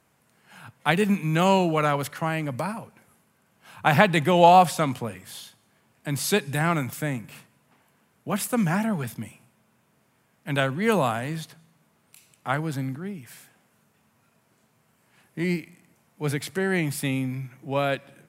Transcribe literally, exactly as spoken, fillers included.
I didn't know what I was crying about. I had to go off someplace and sit down and think, what's the matter with me? And I realized I was in grief. He was experiencing what